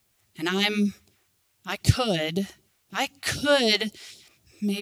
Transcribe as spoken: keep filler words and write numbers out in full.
And I'm, I could, I could maybe